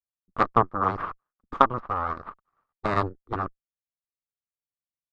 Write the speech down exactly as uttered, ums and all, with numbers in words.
get their voice publicized and, you know,